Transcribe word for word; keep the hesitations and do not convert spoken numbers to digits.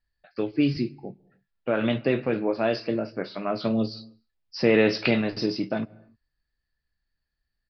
tu físico. Realmente, pues vos sabes que las personas somos seres que necesitan